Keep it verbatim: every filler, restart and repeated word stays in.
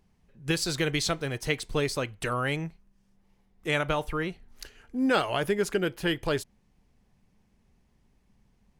this is going to be something that takes place like during Annabelle three? No, I think it's going to take place